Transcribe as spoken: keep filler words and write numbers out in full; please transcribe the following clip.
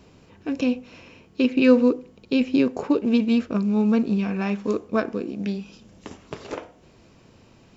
okay if you would if you could relive a moment in your life would what would it be